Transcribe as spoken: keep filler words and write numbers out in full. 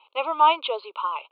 Never mind Josie Pye.